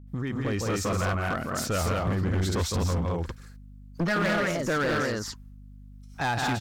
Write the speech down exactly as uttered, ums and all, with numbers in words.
replace us on that front. So maybe there's still some hope. There is. There is. Uh, she's